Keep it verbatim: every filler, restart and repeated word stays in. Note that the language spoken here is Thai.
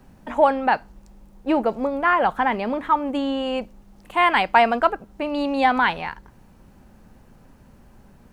ทนแบบอยู่กับมึงได้หรอขนาดนี้มึงทำดีแค่ไหนไปมันก็ไปมีเมียใหม่อ่ะ